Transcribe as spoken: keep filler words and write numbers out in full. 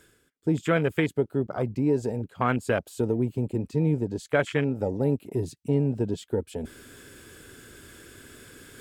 Please join the Facebook group Ideas and Concepts so that we can continue the discussion. The link is in the description.